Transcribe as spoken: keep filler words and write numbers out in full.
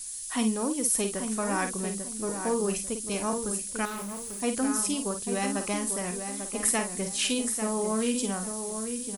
I know you say that for argument that you always take the opposite ground. I don't see what you have against her, except that she is so original.